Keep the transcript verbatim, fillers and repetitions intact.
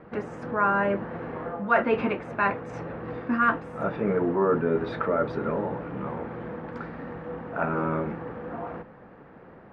describe what they could expect, perhaps? I think the word uh, describes it all. You know. Um,